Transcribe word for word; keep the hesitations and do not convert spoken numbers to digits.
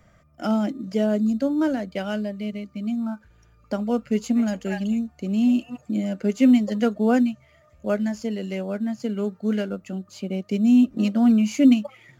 아, 자 니동가라 자갈라 레레 되는가 당보 표침라 조인 되니 표침는 진짜 고아니 워나셀레 워나셀 로굴라 롭종 치레 되니 니동 니슈니